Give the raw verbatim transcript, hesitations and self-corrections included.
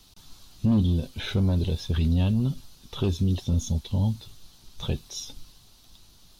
mille chemin de la Sérignane, treize mille cinq cent trente Traits